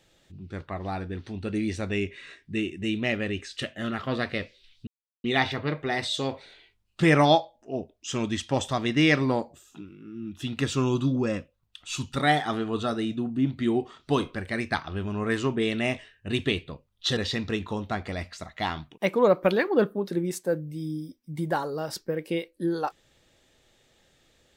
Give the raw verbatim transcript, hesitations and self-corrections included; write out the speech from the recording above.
per parlare del punto di vista dei, dei, dei Mavericks, cioè è una cosa che mi lascia perplesso, però oh, sono disposto a vederlo finché sono due. Su tre avevo già dei dubbi in più, poi per carità avevano reso bene, ripeto, c'era sempre in conto anche l'extracampo. Ecco, allora parliamo dal punto di vista di, di Dallas, perché la...